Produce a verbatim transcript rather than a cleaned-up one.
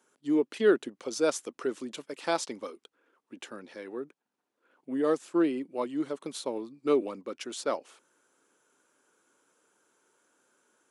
"You appear to possess the privilege of a casting vote," returned Hayward. "We are three, while you have consulted no one but yourself."